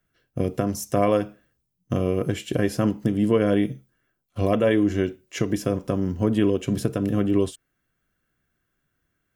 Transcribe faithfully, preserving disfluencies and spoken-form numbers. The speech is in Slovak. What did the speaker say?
tam stále ešte aj samotní vývojári hľadajú, že čo by sa tam hodilo, čo by sa tam nehodilo.